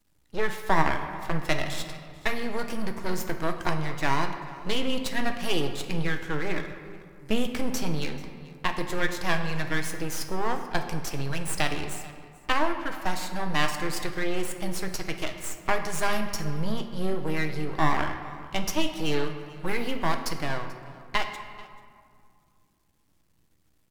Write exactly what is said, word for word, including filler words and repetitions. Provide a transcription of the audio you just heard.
You're far from finished. Are you looking to close the book on your job? Maybe turn a page in your career? Be continued at the Georgetown University School of Continuing Studies. Our professional master's degrees and certificates are designed to meet you where you are and take you where you want to go.